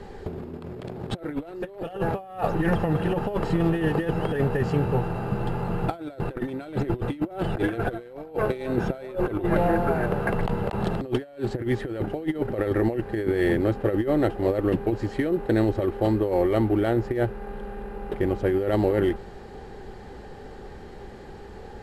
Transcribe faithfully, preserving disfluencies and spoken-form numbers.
Arribando. Alfa, Uniform Kilo Fox y un Learjet treinta y cinco. A la terminal ejecutiva del F B O en Saez, Toluca. Nos da el servicio de apoyo para el remolque de nuestro avión, acomodarlo en posición. Tenemos al fondo la ambulancia que nos ayudará a mover el